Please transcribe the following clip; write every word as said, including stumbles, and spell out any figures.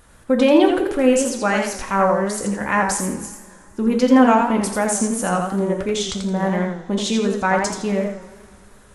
For Daniel could praise his wife's powers in her absence, though he did not often express himself in an appreciative manner when she was by to hear.